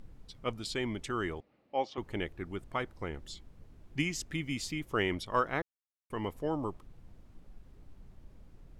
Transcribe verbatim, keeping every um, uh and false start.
of the same material, also connected with pipe clamps. These P V C frames are actually from a former